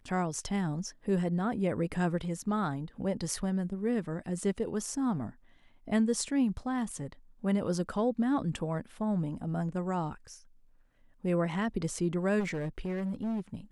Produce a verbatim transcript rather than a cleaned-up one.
Charles Towns, who had not yet recovered his mind, went to swim in the river as if it was summer, and the stream placid, when it was a cold mountain torrent foaming among the rocks. We were happy to see Derosier appear in the evening.